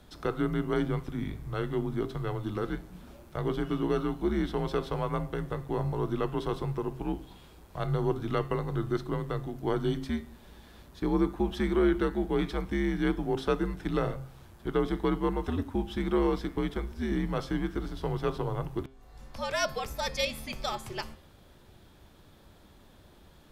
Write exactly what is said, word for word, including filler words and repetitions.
कार्यनिर्वाही जंत्री नायक बुझी अच्छा आम जिले में सहित जोगाजोग कर समस्या समाधान आम जिला प्रशासन तरफ मान्यवर जिलापाल निर्देश क्रमे कहुई सी बोधे खूब शीघ्र यहाँ कहते जेहेतु वर्षा दिन थिला सेटा से कर खूब शीघ्र सी कहते मसे भितर से समस्या समाधान कर खरा वर्षा जाई शीत आसिला